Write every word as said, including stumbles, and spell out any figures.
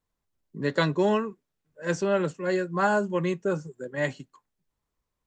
de Cancún es una de las playas más bonitas de México.